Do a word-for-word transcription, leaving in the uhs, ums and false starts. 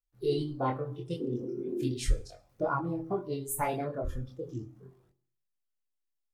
এই বাটনটিতে ক্লিক করে ফিনিশ হয়ে যাবে। তো আমি এখন এই সাইন আউট অপশনটিতে ক্লিক করি।